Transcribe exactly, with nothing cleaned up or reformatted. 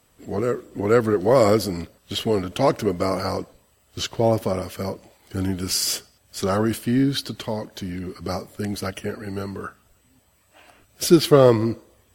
whatever, whatever it was, and just wanted to talk to him about how disqualified I felt. And he just said, I refuse to talk to you about things I can't remember. This is from